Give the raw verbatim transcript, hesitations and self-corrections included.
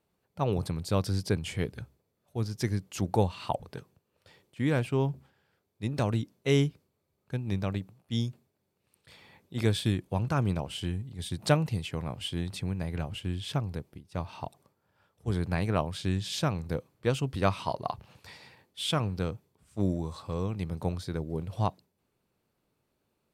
但我怎么知道这是正确的，或是这个足够好的？举例来说，领导力 A 跟领导力 B， 一个是王大明老师，一个是张田雄老师，请问哪一个老师上的比较好？或者哪一个老师上的，不要说比较好啦，上的符合你们公司的文化？